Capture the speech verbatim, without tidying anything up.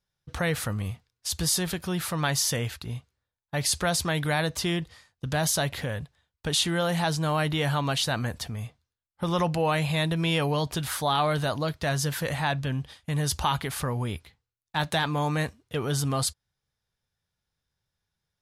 Pray for me, specifically for my safety. I expressed my gratitude the best I could, but she really has no idea how much that meant to me. Her little boy handed me a wilted flower that looked as if it had been in his pocket for a week. At that moment, it was the most